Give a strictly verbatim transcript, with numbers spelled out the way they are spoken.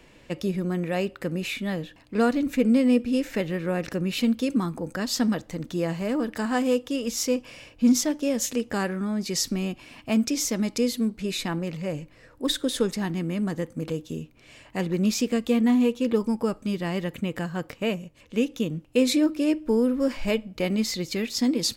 की human right commissioner Lauren फिन्ने ने भी फेडरल रॉयल कमीशन की मांगों का समर्थन किया है और कहा है कि इससे हिंसा के असली कारणों, जिसमें एंटीसेमिटिज्म भी शामिल है, उसको सुलझाने में मदद मिलेगी। एल्बनीसी का कहना है कि लोगों को अपनी राय रखने का हक है, लेकिन एजियो के पूर्व हेड डेनिस रिचर्डसन इस